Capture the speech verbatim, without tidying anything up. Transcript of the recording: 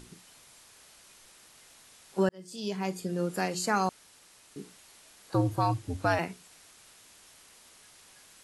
我的记忆还停留在笑东方不败。